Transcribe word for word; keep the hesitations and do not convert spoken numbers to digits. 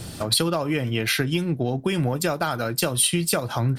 修道院也是英国规模较大的教区教堂